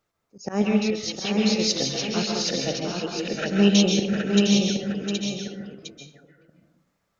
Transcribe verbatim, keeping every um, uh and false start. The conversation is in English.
Designers of secure systems also set models for creating